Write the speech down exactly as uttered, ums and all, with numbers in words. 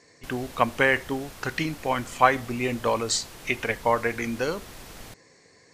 to compared to thirteen point five billion dollars it recorded in the